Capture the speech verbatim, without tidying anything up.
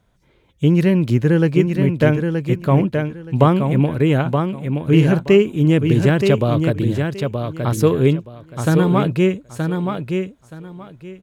ᱤᱧᱨᱮᱱ ᱜᱤᱫᱽᱨᱟᱹ ᱞᱟᱹᱜᱤᱫ ᱢᱤᱫᱴᱟᱝ ᱮᱠᱟᱣᱩᱱᱴ ᱵᱟᱝ ᱮᱢᱚᱜ ᱨᱮᱭᱟᱜ ᱩᱭᱦᱟᱹᱨᱛᱮ ᱤᱧᱮ ᱵᱮᱡᱟᱨ ᱪᱟᱵᱟ ᱟᱠᱟᱫᱤᱧᱟ ᱾ ᱟᱥᱚᱜ ᱟᱹᱧ ᱥᱟᱱᱟᱢᱟᱜ ᱜᱮ ᱥᱟᱱᱟᱢᱟᱜ ᱜᱮ ᱥᱟᱱᱟᱢᱟᱜ ᱜᱮ